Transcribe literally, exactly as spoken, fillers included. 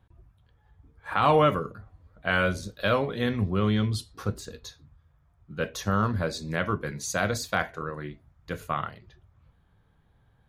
However, as L. N. Williams puts it, the term has never been satisfactorily defined.